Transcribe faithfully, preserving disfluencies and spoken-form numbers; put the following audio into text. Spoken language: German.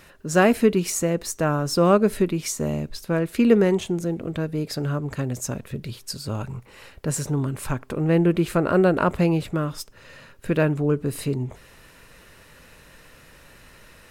Sei für dich selbst da, sorge für dich selbst, weil viele Menschen sind unterwegs und haben keine Zeit für dich zu sorgen. Das ist nun mal ein Fakt. Und wenn du dich von anderen abhängig machst für dein Wohlbefinden,